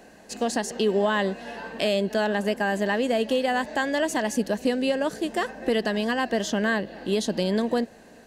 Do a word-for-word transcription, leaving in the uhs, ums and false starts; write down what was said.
cosas igual en todas las décadas de la vida, hay que ir adaptándolas a la situación biológica, pero también a la personal, y eso teniendo en cuenta